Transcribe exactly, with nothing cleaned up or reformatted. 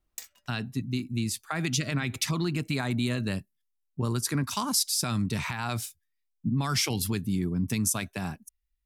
uh, the, the, these private jet, and I totally get the idea that, well, it's going to cost some to have marshals with you and things like that.